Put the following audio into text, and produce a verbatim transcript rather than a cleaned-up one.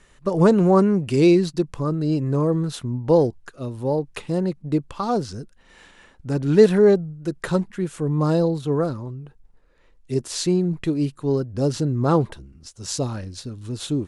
But when one gazed upon the enormous bulk of volcanic deposit that littered the country for miles around, it seemed to equal a dozen mountains the size of Vesuvius.